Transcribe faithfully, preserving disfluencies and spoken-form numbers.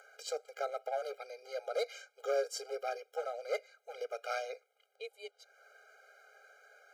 प्रतिशत निकाल्न पाउने भन्ने नियम भने गैर जिम्मेवारी पूर्ण हुने उनले बताए।